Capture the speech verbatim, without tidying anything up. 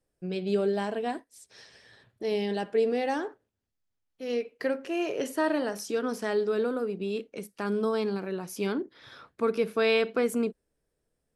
medio largas. Eh, la primera, eh, creo que esa relación, o sea, el duelo lo viví estando en la relación, porque fue pues mi